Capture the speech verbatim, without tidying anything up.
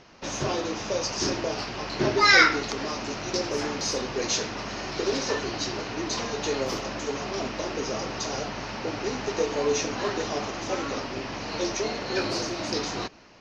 Friday, first December, a public holiday to mark the Eid al-Maulud celebration. The Minister of Interior, Lieutenant General Abdulrahman Dambazar retired, who made the declaration on behalf of the federal government, enjoined all Muslim faithful